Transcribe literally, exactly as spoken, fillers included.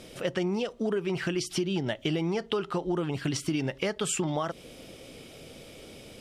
Это не уровень холестерина или не только уровень холестерина, это суммарный